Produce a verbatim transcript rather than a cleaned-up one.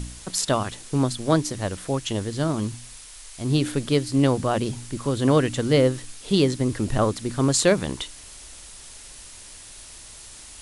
upstart who must once have had a fortune of his own. And he forgives nobody, because in order to live, he has been compelled to become a servant.